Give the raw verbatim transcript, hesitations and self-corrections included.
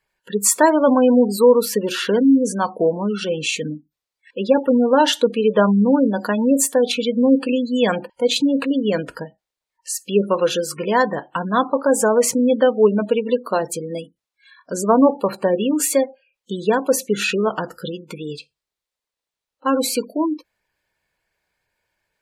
представила моему взору совершенно незнакомую женщину. Я поняла, что передо мной наконец-то очередной клиент, точнее клиентка. С первого же взгляда она показалась мне довольно привлекательной. Звонок повторился, и я поспешила открыть дверь. Пару секунд